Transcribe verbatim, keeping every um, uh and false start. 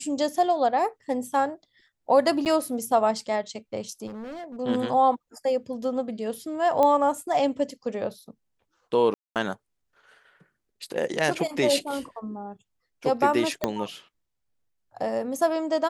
düşüncesel olarak hani sen orada biliyorsun bir savaş gerçekleştiğini, Hı bunun hı. o amaçla yapıldığını biliyorsun ve o an aslında empati kuruyorsun. Doğru. Aynen. İşte yani Çok çok enteresan değişik. konular. Çok Ya da ben değişik mesela konular. e, mesela benim dedem